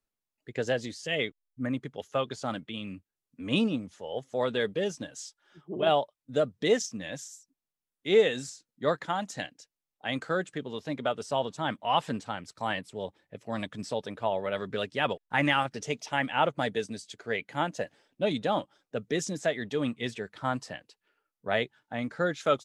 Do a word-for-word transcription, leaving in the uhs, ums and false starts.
Because as you say, many people focus on it being meaningful for their business. Mm-hmm. Well, the business is your content. I encourage people to think about this all the time. Oftentimes clients will, if we're in a consulting call or whatever, be like, yeah, but I now have to take time out of my business to create content. No, you don't. The business that you're doing is your content, right? I encourage folks